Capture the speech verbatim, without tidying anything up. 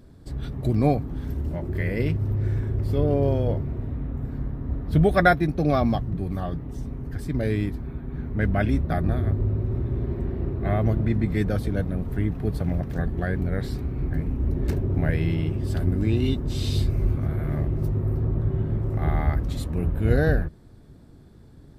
kuno. Okay? So subukan natin tong uh, McDonald's kasi may may balita na uh, magbibigay daw sila ng free food sa mga frontliners. Okay? May sandwich, uh, uh, cheeseburger.